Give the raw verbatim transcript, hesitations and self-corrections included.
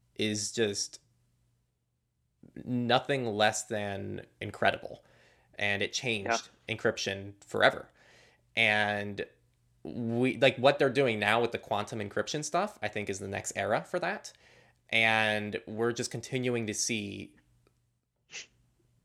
is just nothing less than incredible. And it changed yeah. encryption forever. And we like what they're doing now with the quantum encryption stuff, I think is the next era for that. And we're just continuing to see